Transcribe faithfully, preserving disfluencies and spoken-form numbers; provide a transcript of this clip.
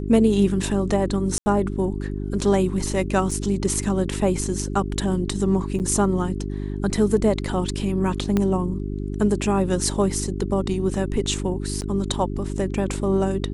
Many even fell dead on the sidewalk and lay with their ghastly discoloured faces upturned to the mocking sunlight until the dead cart came rattling along, and the drivers hoisted the body with their pitchforks on the top of their dreadful load.